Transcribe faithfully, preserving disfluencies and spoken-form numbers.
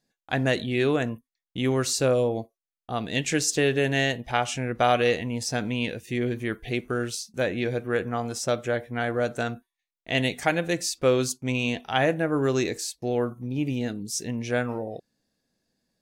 I met you, and you were so um, interested in it and passionate about it. And you sent me a few of your papers that you had written on the subject, and I read them. And it kind of exposed me. I had never really explored mediums in general.